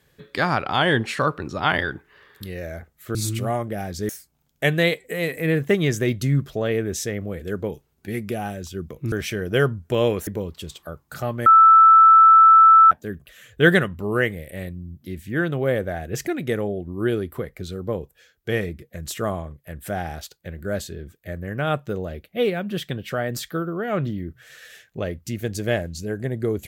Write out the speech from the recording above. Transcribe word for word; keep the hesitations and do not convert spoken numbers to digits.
God, iron sharpens iron. Yeah, for mm-hmm. strong guys. They, and they and the thing is, they do play the same way. They're both big guys. They're both, mm-hmm. for sure. They're both, they both just are coming. They're they're going to bring it. And if you're in the way of that, it's going to get old really quick because they're both big and strong and fast and aggressive. And they're not the like, hey, I'm just going to try and skirt around you like defensive ends. They're going to go through